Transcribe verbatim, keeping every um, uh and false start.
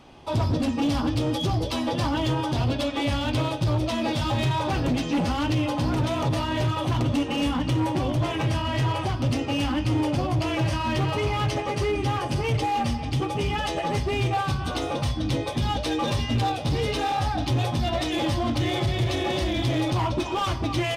सब दुनिया नु चुंगण लाया सब दुनिया नु चुंगण लाया कल विच हारी मुंडो पाया सब दुनिया नु चुंगण लाया सब दुनिया नु चुंगण लाया सुतिया तकदीरा सीने सुतिया तकदीरा तकदीरा सीने तकदीरा काट काट के